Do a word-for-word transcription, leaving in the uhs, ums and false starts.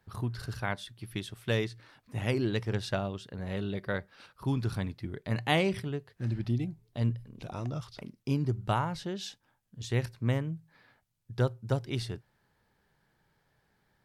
goed gegaard stukje vis of vlees. Met een hele lekkere saus en een hele lekker groentegarnituur. En eigenlijk... En de bediening? En de aandacht? En in de basis zegt men, dat, dat is het.